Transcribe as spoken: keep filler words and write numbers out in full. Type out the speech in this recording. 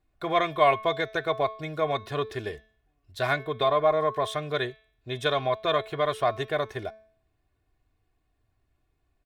ଅକ୍ବରଙ୍କ ଅଳ୍ପ କେତେକ ପତ୍ନୀଙ୍କ ମଧ୍ୟରୁ ଥିଲେ, ଯାହାଙ୍କୁ ଦରବାରର ପ୍ରସଙ୍ଗରେ ନିଜର ମତ ରଖିବାର ସ୍ୱାଧିକାର ଥିଲା ।